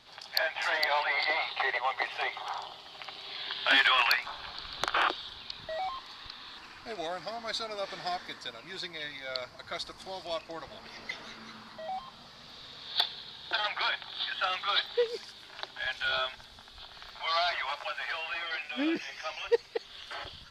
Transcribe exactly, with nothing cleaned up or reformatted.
Entry L E E, K D one B C. How you doing, Lee? Hey Warren, how am I set it up in Hopkinton? I'm using a, uh, a custom twelve watt portable. Sound good. You sound good. And um, where are you? Up on the hill there in, uh, in Cumberland?